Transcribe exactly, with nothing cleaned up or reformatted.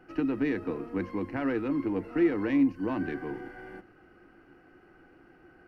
to the vehicles which will carry them to a pre-arranged rendezvous.